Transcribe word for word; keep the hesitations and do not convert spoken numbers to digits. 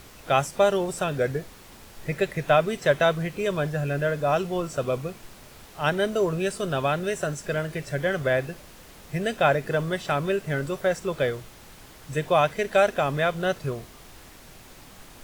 Kasparov सां गॾु हिक ख़िताबी चटाभेटीअ मंझि हलंदड़ ॻाल्हि ॿोल सबबि आनंद उणिवीह सौ नवानवे संस्करण खे छॾण बैदि हिन कार्यक्रम में शामिल थियण जो फ़ैसिलो कयो, जेको आख़िरकार कामयाब न थियो।